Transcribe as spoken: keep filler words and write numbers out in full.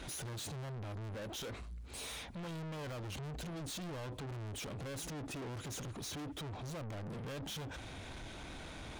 Srećni vam radni večer. Moje ime je Radoš Mitrović i u autogrinu ću vam predstaviti orkestarsku svitu za radnje večer